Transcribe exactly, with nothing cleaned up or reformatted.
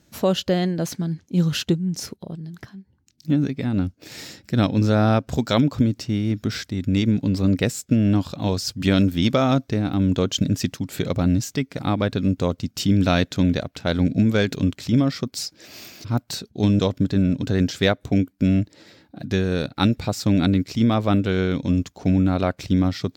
vorstellen, dass man ihre Stimmen zuordnen kann? Ja, sehr gerne. Genau, unser Programmkomitee besteht neben unseren Gästen noch aus Björn Weber, der am Deutschen Institut für Urbanistik arbeitet und dort die Teamleitung der Abteilung Umwelt- und Klimaschutz hat und dort mit den, unter den Schwerpunkten der Anpassung an den Klimawandel und kommunaler Klimaschutz